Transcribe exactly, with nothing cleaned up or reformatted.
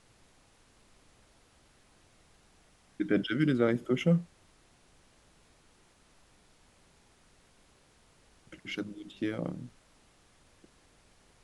Et tu as déjà vu les Aristochats? Les chats de gouttière.